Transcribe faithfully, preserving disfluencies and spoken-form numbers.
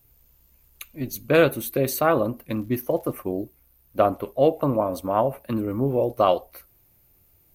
It's better to stay silent and be thoughtful than to open one's mouth and remove all doubt.